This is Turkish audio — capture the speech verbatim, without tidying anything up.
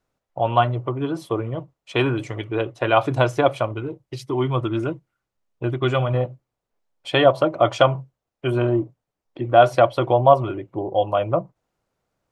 Online yapabiliriz, sorun yok. Şey dedi çünkü bir de telafi dersi yapacağım dedi. Hiç de uymadı bize. Dedik hocam hani şey yapsak akşam üzeri bir ders yapsak olmaz mı dedik bu online'dan.